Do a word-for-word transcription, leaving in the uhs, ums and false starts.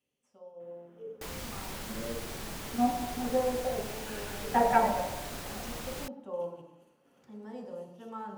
No, non devo fare. Attaccato. A un certo punto il marito mentre mangia